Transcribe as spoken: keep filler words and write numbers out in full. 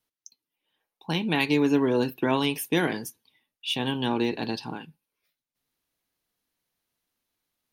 Playing Maggie was a really thrilling experience, Shannon noted at the time.